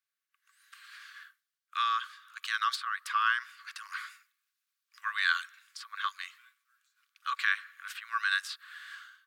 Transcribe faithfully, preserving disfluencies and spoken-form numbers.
Uh, again, I'm sorry, time? I don't know. Where are we at? Someone help me. Okay, in a few more minutes.